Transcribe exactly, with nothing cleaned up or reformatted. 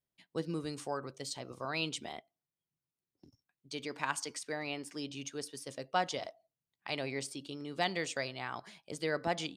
with moving forward with this type of arrangement? Did your past experience lead you to a specific budget? I know you're seeking new vendors right now. Is there a budget